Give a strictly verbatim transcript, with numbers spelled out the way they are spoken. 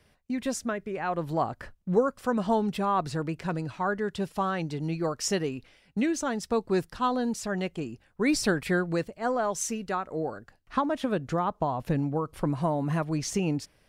You just might be out of luck. Work-from-home jobs are becoming harder to find in New York City. Newsline spoke with Colin Sarnicki, researcher with L L C dot org. How much of a drop-off in work from home have we seen?